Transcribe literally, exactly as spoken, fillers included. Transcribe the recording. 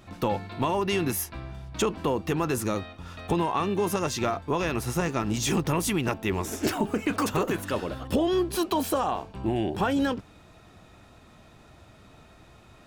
と真顔で言うんです。ちょっと手間ですがこの暗号探しが我が家のささやかな日常の楽しみになっています。どういうことですかこれ。ポン酢とさ、うん、パイナップル